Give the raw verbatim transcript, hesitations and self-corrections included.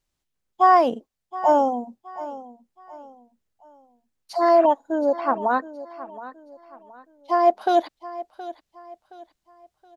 ใช่เออเออใช่แล้วคือถามว่าใช่คือ